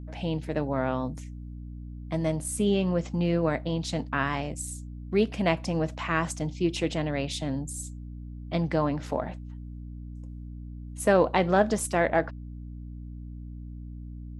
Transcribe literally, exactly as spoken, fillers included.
pain for the world, and then seeing with new or ancient eyes, reconnecting with past and future generations, and going forth. So I'd love to start our